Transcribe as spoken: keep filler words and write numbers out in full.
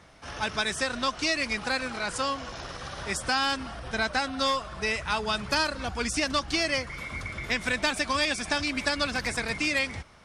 Al parecer no quieren entrar en razón, están tratando de aguantar, la policía no quiere enfrentarse con ellos, están invitándoles a que se retiren.